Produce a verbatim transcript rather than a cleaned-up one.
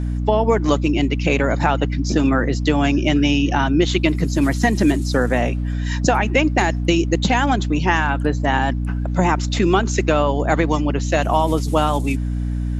forward-looking indicator of how the consumer is doing in the uh, Michigan Consumer Sentiment Survey. So I think that the, the challenge we have is that perhaps two months ago, everyone would have said all is well. We